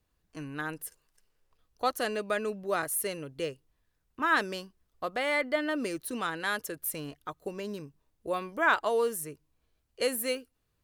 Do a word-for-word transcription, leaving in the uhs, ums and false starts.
nnante. Kɔtɔ no ba no buaa se no dɛ, “Maame, ɔbɛyɛ dɛn na matum anante tee akɔ m'anim wɔ mmerɛ a ɔwɔ dze, edze